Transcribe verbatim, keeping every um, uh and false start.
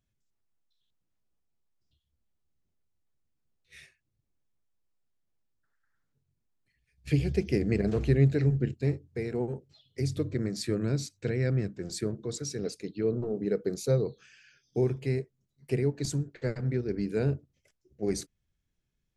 Fíjate que, mira, no quiero interrumpirte, pero esto que mencionas trae a mi atención cosas en las que yo no hubiera pensado, porque creo que es un cambio de vida, pues